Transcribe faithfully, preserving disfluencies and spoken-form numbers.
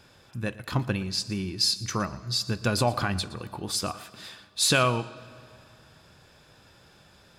that accompanies these drones that does all kinds of really cool stuff. So